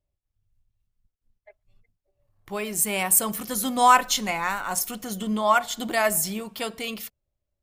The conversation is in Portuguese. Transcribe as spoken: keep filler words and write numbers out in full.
Pois é, são frutas do norte, né? As frutas do norte do Brasil que eu tenho que